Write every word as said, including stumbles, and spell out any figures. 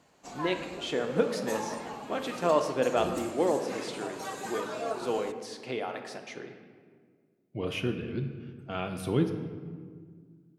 Nick Sherm-Hooksness, why don't you tell us a bit about the world's history with Zoid's chaotic century? Well, sure, David. Uh, Zoid